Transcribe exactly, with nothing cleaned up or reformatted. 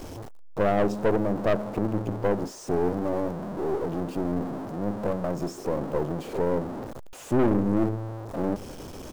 para experimentar tudo que pode ser, né? A gente não tem mais esse tempo, a gente quer fluir, né?